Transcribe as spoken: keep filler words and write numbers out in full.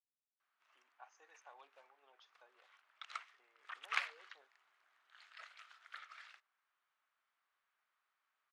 y hacer esta vuelta al mundo en ochenta días. Eh, y no lo había hecho.